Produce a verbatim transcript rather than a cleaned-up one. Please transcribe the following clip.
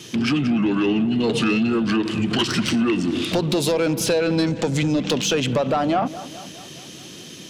Wziąć udział, inaczej, ja nie wiem, że ja tu do Polski powiedzę. Pod dozorem celnym powinno to przejść badania.